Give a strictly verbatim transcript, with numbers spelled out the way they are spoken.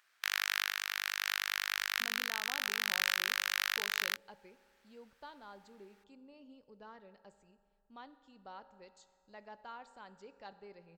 ਮਹਿਲਾਵਾਂ ਦੇ ਹੌਸਲੇ, ਕੌਸ਼ਲ ਅਤੇ ਯੋਗਤਾ ਨਾਲ ਜੁੜੇ ਕਿੰਨੇ ਹੀ ਉਦਾਹਰਣ ਅਸੀਂ ਮਨ ਕੀ ਬਾਤ ਵਿੱਚ ਲਗਾਤਾਰ ਸਾਂਝੇ ਕਰਦੇ ਰਹੇ।